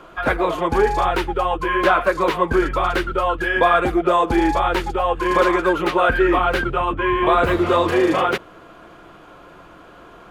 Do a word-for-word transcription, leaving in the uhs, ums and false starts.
Так должно быть, барыгу долды. Да, так должно быть, барыгу долды. Барыгу долды, барыгу долды. Барыга должен платить, барыгу долды. Барыгу долды.